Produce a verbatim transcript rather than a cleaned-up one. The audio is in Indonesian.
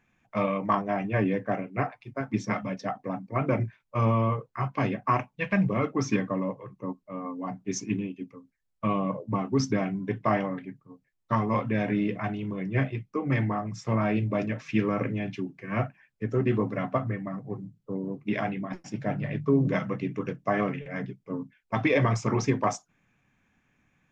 uh, manganya ya, karena kita bisa baca pelan-pelan dan uh, apa ya, artnya kan bagus ya kalau untuk uh, One Piece ini gitu, uh, bagus dan detail gitu. Kalau dari animenya itu memang selain banyak fillernya juga, itu di beberapa memang untuk dianimasikannya itu nggak begitu detail ya gitu. Tapi emang seru sih pas